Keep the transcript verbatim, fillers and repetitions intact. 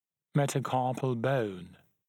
metacarpal bone.